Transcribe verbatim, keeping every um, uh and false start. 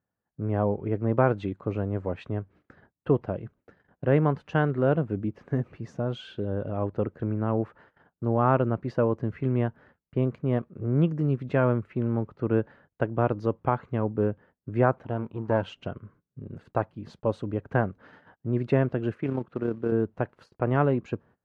miał jak najbardziej korzenie właśnie tutaj. Raymond Chandler, wybitny pisarz, autor kryminałów noir, napisał o tym filmie pięknie: nigdy nie widziałem filmu, który tak bardzo pachniałby wiatrem i deszczem w taki sposób jak ten. Nie widziałem także filmu, który by tak wspaniale i przy